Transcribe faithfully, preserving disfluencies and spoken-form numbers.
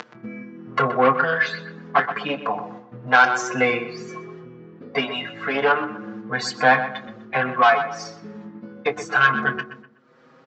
The workers are people, not slaves. They need freedom, respect, and rights. It's time for